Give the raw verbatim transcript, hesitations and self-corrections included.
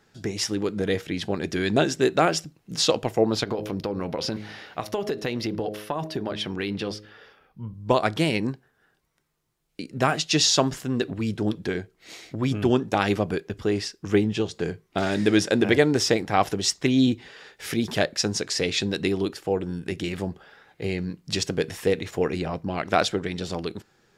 basically what the referees want to do, and that's the that's the sort of performance I got from Don Robertson. I thought at times he bought far too much from Rangers, but again, that's just something that we don't do. We mm. don't dive about the place. Rangers do. And there was in the beginning of the second half, there was three free kicks in succession that they looked for and they gave them um, just about the thirty, forty yard mark. That's where Rangers are looking for.